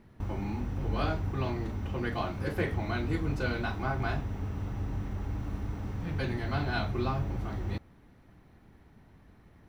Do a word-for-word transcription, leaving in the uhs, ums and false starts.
ผมผมว่าคุณลองทนไปก่อนเอฟเฟกต์ของมันที่คุณเจอหนักมากไหมเป็นยังไงบ้างอ่ะคุณเล่าให้ผมฟังอย่างนี้